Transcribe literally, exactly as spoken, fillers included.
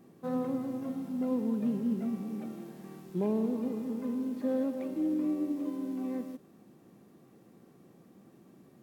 먼저 피었